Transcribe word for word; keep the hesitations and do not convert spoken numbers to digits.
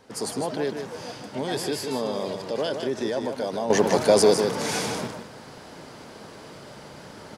Смотрит, ну, естественно, вторая, третья яблоко она уже показывает.